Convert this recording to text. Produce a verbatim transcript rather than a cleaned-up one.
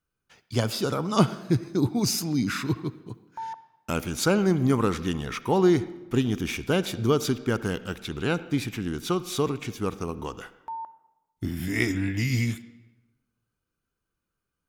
Я все равно услышу. Официальным днем рождения школы принято считать двадцать пятое октября тысяча девятьсот сорок четвёртого года. Великий